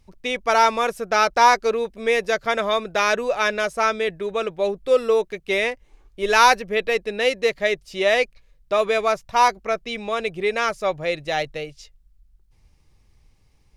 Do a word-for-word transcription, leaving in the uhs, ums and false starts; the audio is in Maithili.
व्यक्ति परामर्शदाताक रूपमे जखन हम दारू आ नशामे डूबल बहुतो लोककेँ इलाज भेटैत नहि देखैत छियैक तँ व्यवस्थाक प्रति मन घृणासँ भरि जाइत अछि।